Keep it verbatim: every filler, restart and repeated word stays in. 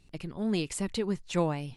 I can only accept it with joy.